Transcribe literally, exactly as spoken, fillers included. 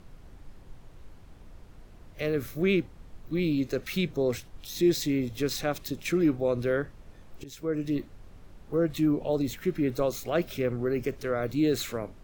And if we, we the people, seriously just have to truly wonder, just where did it, where do all these creepy adults like him really get their ideas from?